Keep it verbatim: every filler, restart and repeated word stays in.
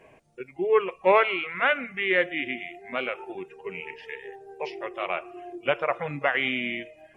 تقول قل من بيده ملكوت كل شيء. اصحوا ترى لا تروحون بعيد،